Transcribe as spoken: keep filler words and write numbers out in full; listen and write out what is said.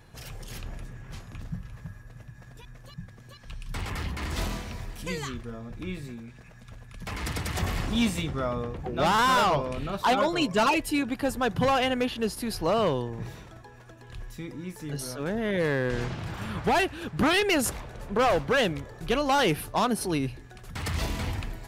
Easy, bro. Easy. Easy, bro. No wow. Struggle. No struggle. I only died to you because my pullout animation is too slow. Too easy, bro. I swear. Why? Brim is... Bro, Brim, get a life, honestly.